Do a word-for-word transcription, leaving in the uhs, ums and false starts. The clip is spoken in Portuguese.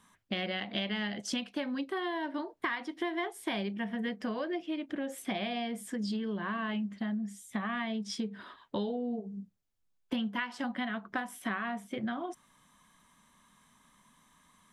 Era, era, tinha que ter muita vontade para ver a série, para fazer todo aquele processo de ir lá, entrar no site, ou tentar achar um canal que passasse. Nossa,